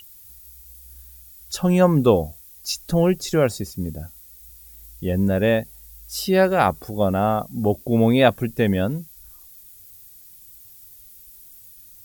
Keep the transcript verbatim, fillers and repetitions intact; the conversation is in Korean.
청염도, 치통을 치료할 수 있습니다. 옛날에 치아가 아프거나 목구멍이 아플 때면